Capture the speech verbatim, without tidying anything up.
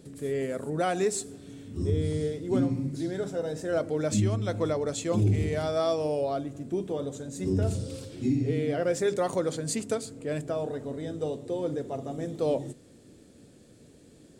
este, rurales. Eh, y bueno, primero es agradecer a la población la colaboración que ha dado al instituto, a los censistas, eh, agradecer el trabajo de los censistas que han estado recorriendo todo el departamento